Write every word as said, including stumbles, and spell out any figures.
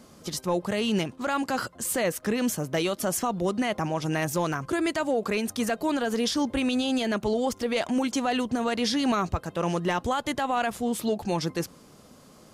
Украины. В рамках СЭС Крым создается свободная таможенная зона. Кроме того, украинский закон разрешил применение на полуострове мультивалютного режима, по которому для оплаты товаров и услуг может использоваться